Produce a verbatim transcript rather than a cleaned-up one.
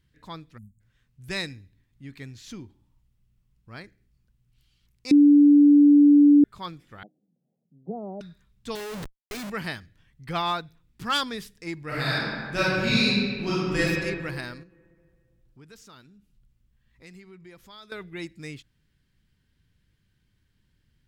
contract, then you can sue, right? In the contract, God told Abraham, God promised Abraham that he would bless Abraham with a son, and he would be a father of great nations.